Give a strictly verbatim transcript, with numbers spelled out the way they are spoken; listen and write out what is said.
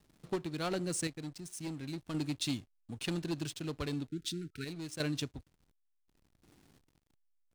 కోటి విరాళంగా సేకరించి సీఎం రిలీఫ్ ఫండ్కి ఇచ్చి ముఖ్యమంత్రి దృష్టిలో పడేందుకు చిన్న ట్రయల్ వేశారని చెప్పు